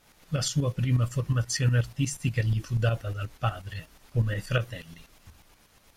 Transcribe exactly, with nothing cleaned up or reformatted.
La sua prima formazione artistica gli fu data dal padre, come ai fratelli.